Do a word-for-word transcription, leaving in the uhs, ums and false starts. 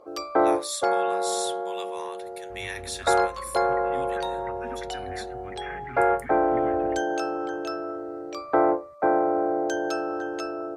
Las Olas Boulevard can be accessed by the Fort Lauderdale water taxi.